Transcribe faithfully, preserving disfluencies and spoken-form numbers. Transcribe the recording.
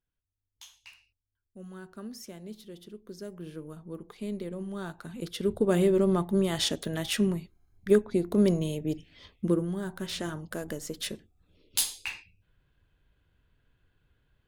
Omwaka musya n'ekiro kirikuzaguzibwa burikuhendera omwaka ekirikubaho ebiro makumi ashatu na kimwe by'okwikumi n'ebiri buri mwaka shaaha mukaaga z'ekiro.